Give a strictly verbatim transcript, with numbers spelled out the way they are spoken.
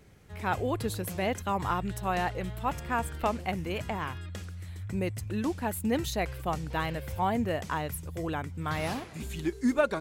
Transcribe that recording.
Chaotisches Weltraumabenteuer im Podcast vom N D R. Mit Lukas Nimschek von Deine Freunde als Roland Meier. Wie viele Übergangs